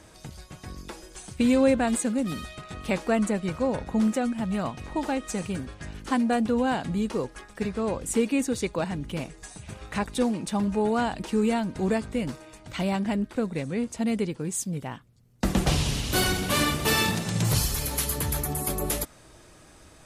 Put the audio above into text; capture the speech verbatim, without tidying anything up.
브이오에이 방송은 객관적이고 공정하며 포괄적인 한반도와 미국 그리고 세계 소식과 함께 각종 정보와 교양, 오락 등 다양한 프로그램을 전해드리고 있습니다.